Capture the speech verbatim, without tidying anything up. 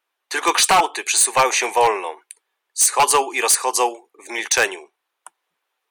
Tylko kształty przesuwają się wolno, schodzą i rozchodzą w milczeniu.